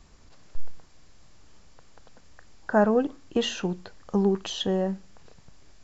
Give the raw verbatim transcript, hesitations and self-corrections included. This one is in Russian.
король и шут лучшее